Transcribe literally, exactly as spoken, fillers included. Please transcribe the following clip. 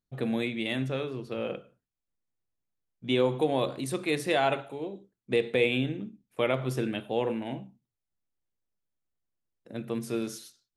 que muy bien, ¿sabes? O sea, dio como, hizo que ese arco de Pain fuera pues el mejor, ¿no? Entonces,